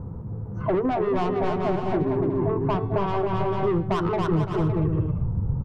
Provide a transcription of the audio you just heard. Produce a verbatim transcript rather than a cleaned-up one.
請問我可喺屯門青發街二百一十五號